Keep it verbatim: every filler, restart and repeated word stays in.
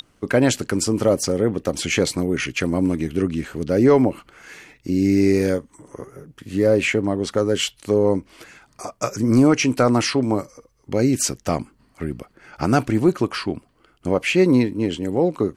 Конечно, концентрация рыбы там существенно выше, чем во многих других водоемах. И я еще могу сказать, что не очень-то она шума боится там, рыба. Она привыкла к шуму. Но вообще Нижняя Волга